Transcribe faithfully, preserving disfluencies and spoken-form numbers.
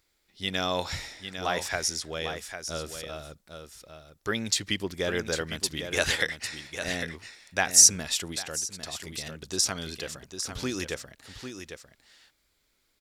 You know, you know, life has his way life of, has his of, way uh, of uh, bringing two people together that are meant to be together. And that and semester we that started semester to talk again, but this time it was different. This completely different. Completely different.